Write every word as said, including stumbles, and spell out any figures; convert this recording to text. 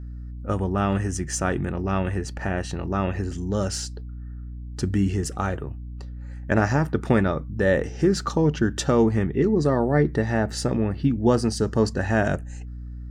of allowing his excitement, allowing his passion, allowing his lust to be his idol. And I have to point out that his culture told him it was all right to have someone he wasn't supposed to have